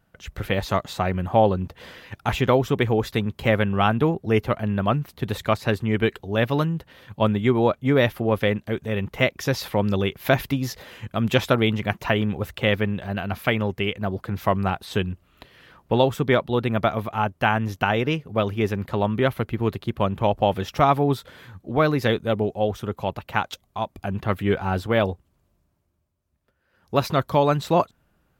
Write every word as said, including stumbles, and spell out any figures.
Professor Simon Holland. I should also be hosting Kevin Randall later in the month to discuss his new book Leveland on the U F O event out there in Texas from the late fifties. I'm just arranging a time with Kevin and, and a final date, and I will confirm that soon. We'll also be uploading a bit of a Dan's diary while he is in Colombia for people to keep on top of his travels. While he's out there, we'll also record a catch-up interview as well. Listener call-in slot.